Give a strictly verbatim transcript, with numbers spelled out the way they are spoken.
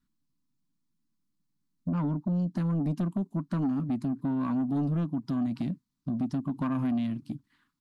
না, ওরকম তেমন বিতর্ক করতাম না। বিতর্ক আমার বন্ধুরা করতো অনেকে। তো বিতর্ক করা হয়নি আরকি।